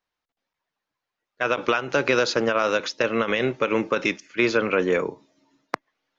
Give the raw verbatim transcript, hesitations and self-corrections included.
Cada planta queda assenyalada externament per un petit fris en relleu.